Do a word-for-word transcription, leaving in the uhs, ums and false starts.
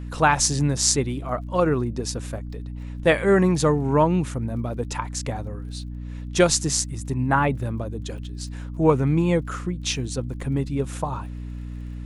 Classes in the city are utterly disaffected. Their earnings are wrung from them by the tax gatherers. Justice is denied them by the judges, who are the mere creatures of the Committee of Five.